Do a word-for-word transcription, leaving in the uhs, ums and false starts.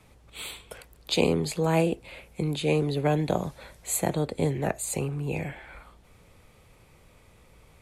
James Light and James Rundle settled in that same year.